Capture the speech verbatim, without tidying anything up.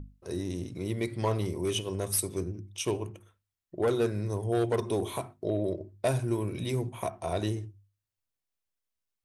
يميك ماني ويشغل نفسه بالشغل، ولا ان هو برضه حقه اهله ليهم حق عليه؟